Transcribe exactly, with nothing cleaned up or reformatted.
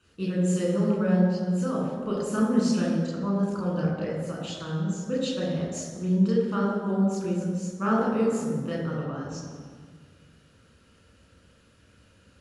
Even so, Hildebrand himself put some restraint upon his conduct at such times, which perhaps rendered Father Vaughan's presence rather irksome than otherwise.